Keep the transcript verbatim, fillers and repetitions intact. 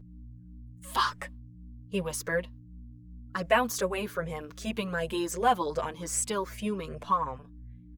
"Fuck," he whispered. I bounced away from him, keeping my gaze leveled on his still fuming palm.